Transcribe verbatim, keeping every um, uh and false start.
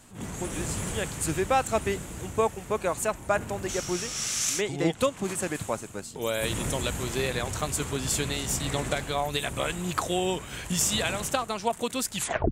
Pro de Sylvie qui ne se fait pas attraper. On poke, on poke. Alors certes, pas de temps de dégâts posés, mais il a eu le temps de poser sa B trois cette fois-ci. Ouais, il est temps de la poser. Elle est en train de se positionner ici dans le background. Et la bonne micro ici, à l'instar d'un joueur Protoss qui